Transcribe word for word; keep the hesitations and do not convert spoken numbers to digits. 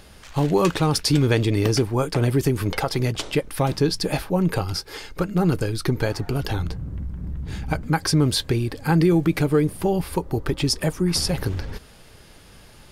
Our world-class team of engineers have worked on everything from cutting-edge jet fighters to F one cars, but none of those compare to Bloodhound. At maximum speed, Andy will be covering four football pitches every second.